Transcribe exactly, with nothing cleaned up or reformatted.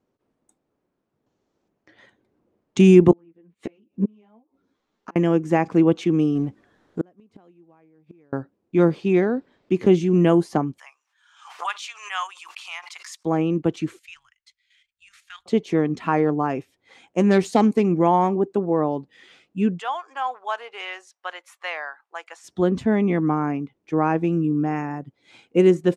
Do you believe in fate, Neo? I know exactly what you mean. Let me tell you why you're here. You're here because you know something. What you know you can't explain, but you feel it. You felt it your entire life. And there's something wrong with the world. You don't know what it is, but it's there, like a splinter in your mind, driving you mad. It is the